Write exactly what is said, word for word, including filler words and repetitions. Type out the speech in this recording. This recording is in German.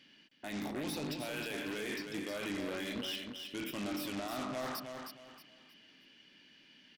Ein großer Teil der Great Dividing Range wird von Nationalparks